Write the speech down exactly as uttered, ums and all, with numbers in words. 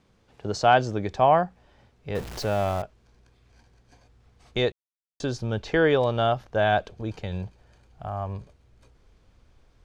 to the sides of the guitar. It uh, it is the material enough that we can um,